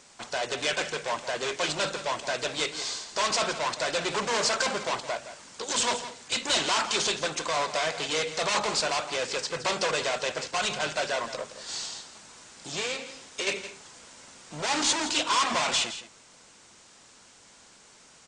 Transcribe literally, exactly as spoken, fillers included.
पहुंचता है, जब ये अटक पे पहुंचता है, जब ये पंजनत पे पहुंचता है, जब ये तौंसा पे पहुंचता है, जब ये गुड्डू और शक्कर पे पहुंचता है, तो उस वक्त इतने लाख की स्विच बन चुका होता है कि ये एक तबाहकुन सैलाब की हैसियत से बंद तोड़े जाता है, फिर पानी फैलता है चारों तरफ। ये एक मानसून की आम बारिश है।